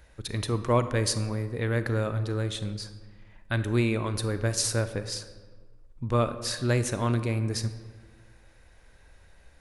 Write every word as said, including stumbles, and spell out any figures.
but into a broad basin with irregular undulations, and we onto a better surface. But later on again this